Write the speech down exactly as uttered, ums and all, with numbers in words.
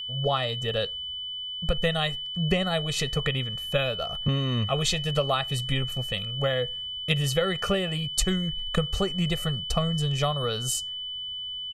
why it did it. But then I then I wish it took it even further. Mm. I wish it did the Life is Beautiful thing, where it is very clearly two completely different tones and genres,